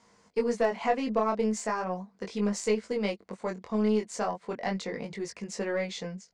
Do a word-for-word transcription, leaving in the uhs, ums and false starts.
It was that heavy bobbing saddle that he must safely make before the pony itself would enter into his considerations.